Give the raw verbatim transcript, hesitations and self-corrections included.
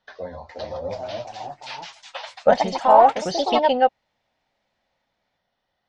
But his heart was thinking of